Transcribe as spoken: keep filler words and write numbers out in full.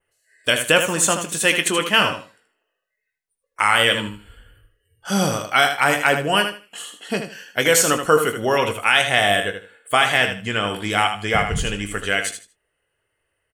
That's definitely something to take into account. I am, I, I, I want, I guess in a perfect world, if I had, if I had, you know, the, the opportunity for Jackson